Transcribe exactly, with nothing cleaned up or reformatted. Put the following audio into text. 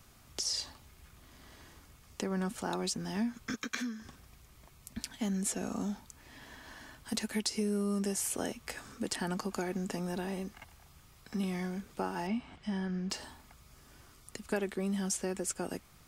there were no flowers in there. And so I took her to this like botanical garden thing that I nearby, and they've got a greenhouse there that's got like